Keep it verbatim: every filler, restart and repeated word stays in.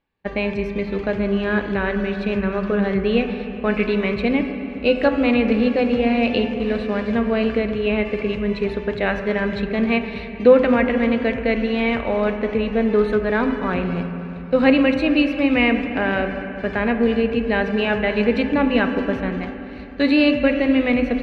हैं जिसमें सूखा धनिया, लाल मिर्चें, नमक और हल्दी है। क्वांटिटी मेंशन है। एक कप मैंने दही का लिया है। एक किलो स्वांजना बॉयल कर लिया है। तकरीबन छः सौ पचास ग्राम चिकन है। दो टमाटर मैंने कट कर लिए हैं और तकरीबन दो सौ ग्राम ऑयल है। तो हरी मिर्चें भी इसमें मैं आ, बताना भूल गई थी, लाजमी आप डालिएगा जितना भी आपको पसंद है। तो जी एक बर्तन में मैंने सबसे